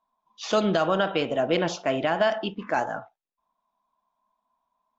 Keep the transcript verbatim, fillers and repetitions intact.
Són de bona pedra ben escairada i picada.